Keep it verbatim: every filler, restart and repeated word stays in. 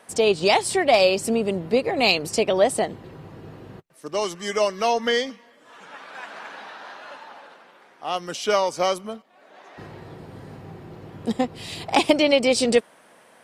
Stage yesterday, some even bigger names. Take a listen. For those of you who don't know me, I'm Michelle's husband. And in addition to